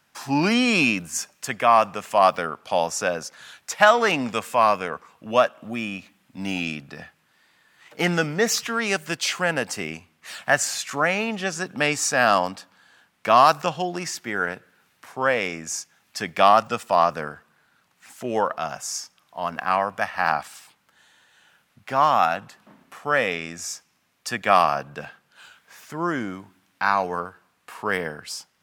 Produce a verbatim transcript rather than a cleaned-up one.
pleads to God the Father, Paul says, telling the Father what we need. In the mystery of the Trinity, as strange as it may sound, God the Holy Spirit prays to God the Father for us on our behalf. God prays to God through our prayers.